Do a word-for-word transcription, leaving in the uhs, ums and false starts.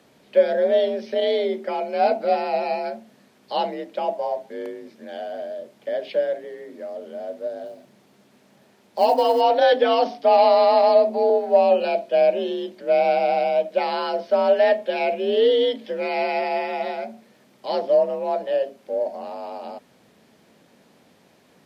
Törvényszéken neve, amit abba főznek, keserű a leve. Abba van egy asztal, búval leterítve, gyászal leterítve, azon van egy pohár.